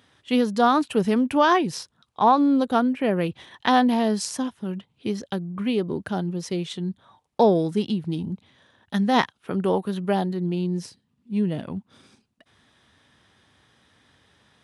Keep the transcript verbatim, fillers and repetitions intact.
She has danced with him twice, on the contrary, and has suffered his agreeable conversation all the evening. And that from Dorcas Brandon means, you know,